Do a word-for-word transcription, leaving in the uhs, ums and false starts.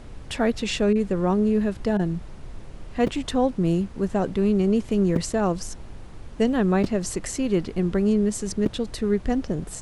try to show you the wrong you have done. Had you told me, without doing anything yourselves, then I might have succeeded in bringing Missus Mitchell to repentance.